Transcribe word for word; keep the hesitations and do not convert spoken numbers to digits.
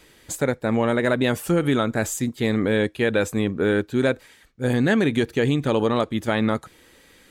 Szerettem volna legalább ilyen fölvillantás szintjén kérdezni tőled. Nemrég jött ki a Hintalovon Alapítványnak